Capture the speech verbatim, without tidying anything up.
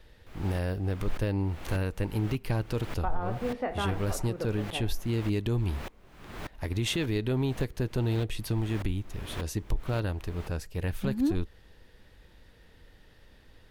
ne, nebo ten, ta, ten indikátor toho, že vlastně to rodičovství je vědomí. A když je vědomí, tak to je to nejlepší, co může být. Že já si pokládám ty otázky, reflektuju. Mm-hmm.